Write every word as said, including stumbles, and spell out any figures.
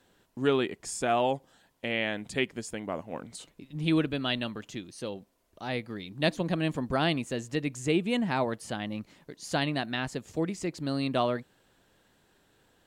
really excel and take this thing by the horns. He would have been my number two, so I agree. Next one coming in from Brian. He says, did Xavier Howard signing, or signing that massive forty-six million dollars